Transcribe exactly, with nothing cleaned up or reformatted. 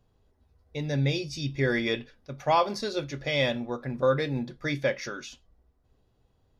In the Meiji period, the provinces of Japan were converted into prefectures.